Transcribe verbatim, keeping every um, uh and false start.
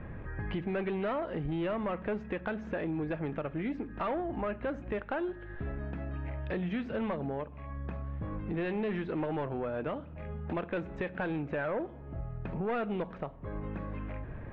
كيف ما قلنا هي مركز ثقل السائل المزاح من طرف الجسم أو مركز ثقل الجزء المغمور. إذا عندنا الجزء المغمور هو هذا، مركز الثقل نتاعو هو هذه النقطة.